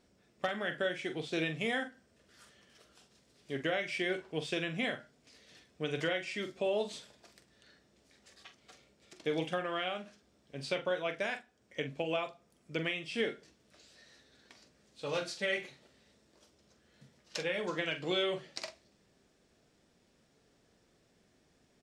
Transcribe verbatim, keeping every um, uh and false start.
Primary parachute will sit in here. Your drag chute will sit in here. When the drag chute pulls, it will turn around and separate like that and pull out the main chute. So let's take, today we're going to glue